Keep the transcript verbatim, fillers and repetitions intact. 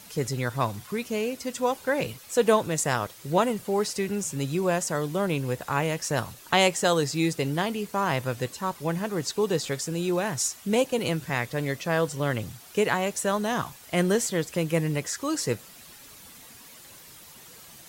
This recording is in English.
kids in your home, pre-K to twelfth grade. So don't miss out. One in four students in the U S are learning with I X L. I X L is used in ninety-five of the top one hundred school districts in the U S. Make an impact on your child's learning. Get I X L now. And listeners can get an exclusive